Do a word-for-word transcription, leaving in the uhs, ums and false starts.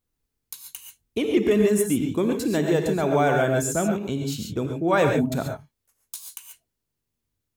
Independence Day, gwamnatin Najeriya tana ware ranar samun 'yanci don kowa ya huta.